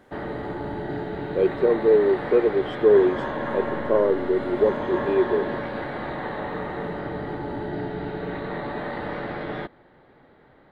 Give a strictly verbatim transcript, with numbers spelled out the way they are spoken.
They tell their incredible stories at the time when you want to hear them.